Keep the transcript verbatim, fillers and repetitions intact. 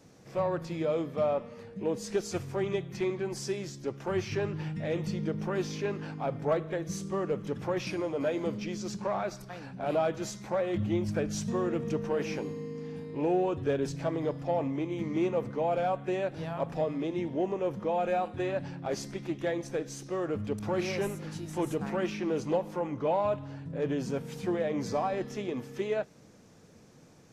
Authority over, Lord, schizophrenic tendencies, depression, anti-depression. I break that spirit of depression in the name of Jesus Christ, and I just pray against that spirit of depression, Lord, that is coming upon many men of God out there, yeah. upon many women of God out there. I speak against that spirit of depression, yes, for depression name. is not from God. It is through anxiety and fear.